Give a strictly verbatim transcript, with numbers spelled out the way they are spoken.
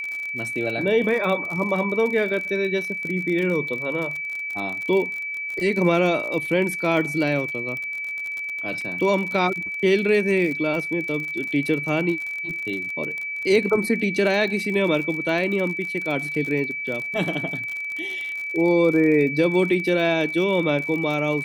मस्ती वाला। नहीं भाई, हम हम हम बताओ क्या करते थे, जैसे फ्री पीरियड होता था ना, हाँ, तो एक हमारा फ्रेंड्स कार्ड्स लाया होता था। अच्छा। तो हम कार्ड खेल रहे थे क्लास में, तब टीचर था नहीं, ठीक, और एकदम से टीचर आया, किसी ने हमारे को बताया नहीं, हम पीछे कार्ड्स खेल रहे हैं चुपचाप। और जब वो टीचर आया, जो हमारे को मारा